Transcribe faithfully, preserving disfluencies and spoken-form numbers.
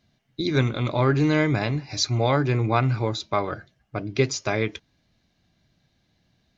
Even an ordinary man has more than one horsepower, but gets tired.